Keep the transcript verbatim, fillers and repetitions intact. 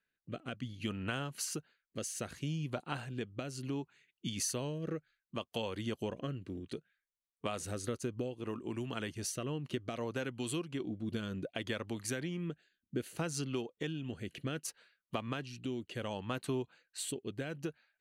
و ابی النفس و سخی و اهل بذل و ایثار و قاری قرآن بود و از حضرت باقرالعلوم علیه السلام که برادر بزرگ او بودند اگر بگذریم به فضل و علم و حکمت و مجد و کرامت و سعادت